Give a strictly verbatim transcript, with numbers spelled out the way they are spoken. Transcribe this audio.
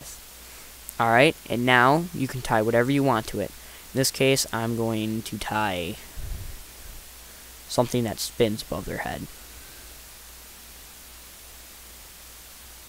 Alright, and now you can tie whatever you want to it. In this case, I'm going to tie something that spins above their head.